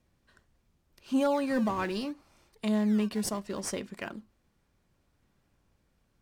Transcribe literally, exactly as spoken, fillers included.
Heal your body and make yourself feel safe again.